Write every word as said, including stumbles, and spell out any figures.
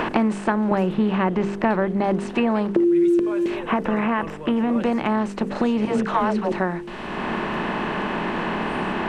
In some way, he had discovered Ned's feeling, had perhaps even been asked to plead his cause with her.